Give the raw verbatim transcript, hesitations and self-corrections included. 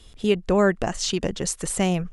He adored Bathsheba just the same.